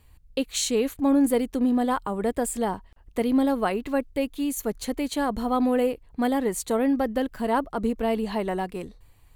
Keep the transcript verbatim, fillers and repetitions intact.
एक शेफ म्हणून जरी तुम्ही मला आवडत असला, तरी मला वाईट वाटतेय की स्वच्छतेच्या अभावामुळे मला रेस्टॉरंटबद्दल खराब अभिप्राय लिहायला लागेल.